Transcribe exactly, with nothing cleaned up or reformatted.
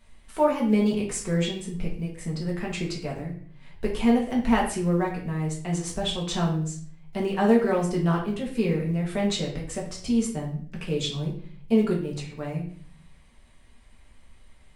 Four had many excursions and picnics into the country together, but Kenneth and Patsy were recognized as especial chums, and the other girls did not interfere in their friendship except to tease them, occasionally, in a good-natured way.